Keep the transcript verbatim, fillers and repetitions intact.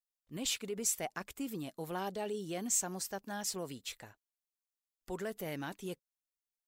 než kdybyste aktivně ovládali jen samostatná slovíčka. Podle témat je